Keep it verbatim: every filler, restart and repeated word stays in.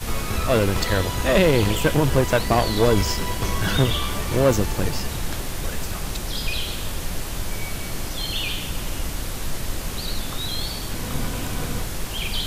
Oh, that'd been terrible. Hey, is that one place I thought was was a place, but it's not.